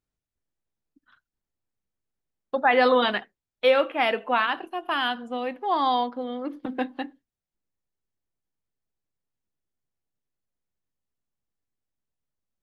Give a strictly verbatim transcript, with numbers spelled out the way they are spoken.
O pai da Luana, eu quero quatro sapatos, oito óculos.